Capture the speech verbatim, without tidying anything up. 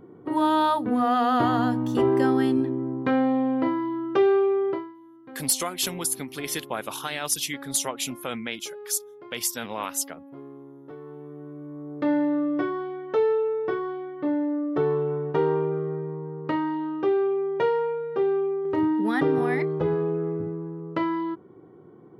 Whoa, whoa, keep going. Construction was completed by the high-altitude construction firm Matrix, based in Alaska. One more.